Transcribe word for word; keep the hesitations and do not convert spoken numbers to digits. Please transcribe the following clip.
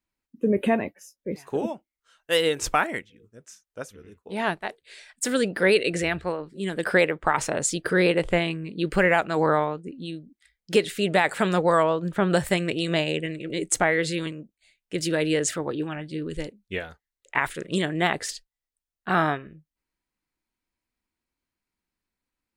the mechanics, basically. Cool. It inspired you. That's that's really cool. Yeah, that it's a really great example of, you know, the creative process. You create a thing, you put it out in the world, you get feedback from the world and from the thing that you made, and it inspires you and gives you ideas for what you want to do with it. Yeah. After, you know, next. Um